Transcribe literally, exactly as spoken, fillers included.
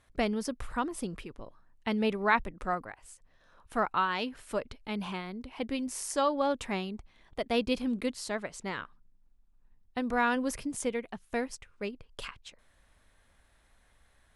Ben was a promising pupil and made rapid progress, for eye, foot, and hand had been so well trained that they did him good service now, and Brown was considered a first-rate catcher.